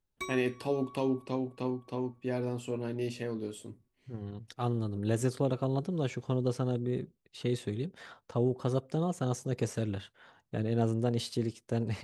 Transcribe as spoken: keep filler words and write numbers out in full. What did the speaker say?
Hani tavuk tavuk tavuk tavuk tavuk bir yerden sonra hani şey oluyorsun. Hmm, anladım. Lezzet olarak anladım da şu konuda sana bir şey söyleyeyim. Tavuğu kasaptan alsan aslında keserler. Yani en azından işçilikten